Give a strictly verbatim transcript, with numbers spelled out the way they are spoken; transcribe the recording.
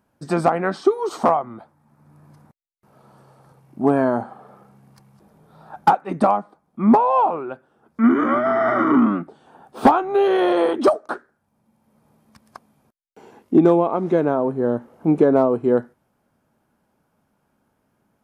designer shoes from? Where? At the Darth Mall. Mmm. Funny joke. You know what? I'm getting out of here. I'm getting out of here.